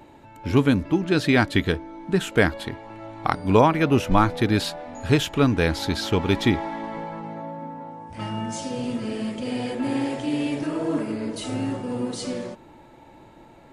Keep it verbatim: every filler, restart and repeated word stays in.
Juventude asiática, desperte. A glória dos mártires resplandece sobre ti.